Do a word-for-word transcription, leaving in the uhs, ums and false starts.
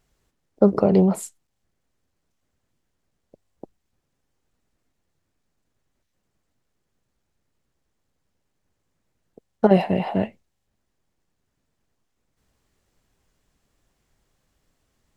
なんかあります？はいはいはい。